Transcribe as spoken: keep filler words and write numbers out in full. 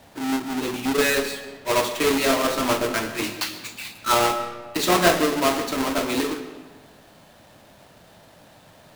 maybe U S or Australia or some other country. Uh, it's not that those markets are not available.